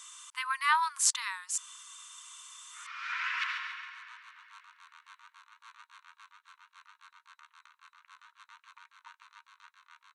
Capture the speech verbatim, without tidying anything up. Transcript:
They were now on the stairs.